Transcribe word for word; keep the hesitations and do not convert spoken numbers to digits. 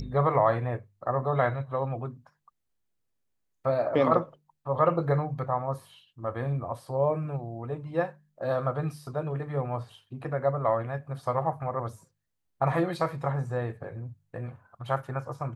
جبل العوينات، عارف جبل العوينات اللي هو موجود في فين ده؟ غرب في غرب الجنوب بتاع مصر، ما بين أسوان وليبيا، آه، ما بين السودان وليبيا ومصر، في كده جبل العوينات، نفسي أروحه في مرة، بس أنا حقيقي مش عارف يتراح إزاي، فاهمني؟ يعني مش عارف في ناس أصلا